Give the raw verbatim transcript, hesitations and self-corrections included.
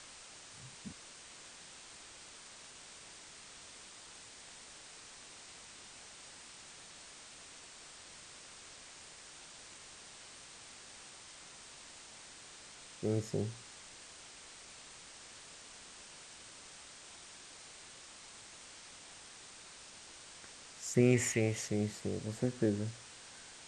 Sim, sim. Sim, sim, sim, sim, com certeza.